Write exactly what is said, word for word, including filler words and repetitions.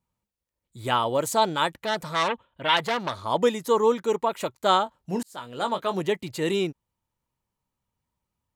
ह्या वर्सा नाटकांत हांव राजा महाबलीचो रोल करपाक शकतां म्हूण सांगलां म्हाका म्हज्या टीचरीन.